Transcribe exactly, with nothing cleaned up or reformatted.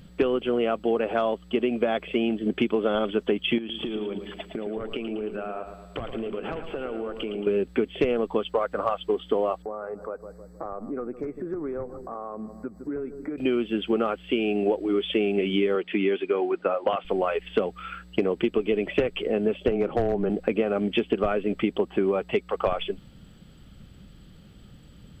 diligently on Board of Health, getting vaccines in people's arms if they choose to, and you know, working with uh, Brockton Neighborhood Health Center, working with Good Sam. Of course, Brockton Hospital is still offline, but um, you know, the cases are real. Um, the really good news is we're not seeing what we were seeing a year or two years ago with uh, loss of life. So, you know, people getting sick and they're staying at home. And again, I'm just advising people to uh, take precautions.